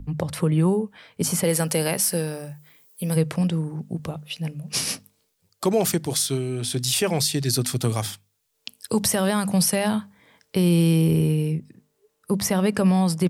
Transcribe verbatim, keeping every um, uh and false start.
mon portfolio. Et si ça les intéresse, euh, ils me répondent ou, ou pas, finalement. Comment on fait pour se, se différencier des autres photographes ? Observer un concert et observer comment on se, dé,